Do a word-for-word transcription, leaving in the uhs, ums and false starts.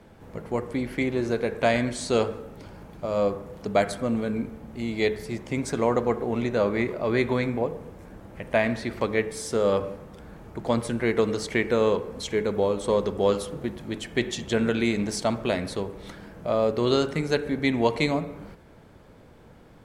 But what we feel is that at times uh, uh, the batsman, when he gets, he thinks a lot about only the away away going ball. At times he forgets uh, to concentrate on the straighter straighter balls or the balls which, which pitch generally in the stump line. So uh, those are the things that we've been working on.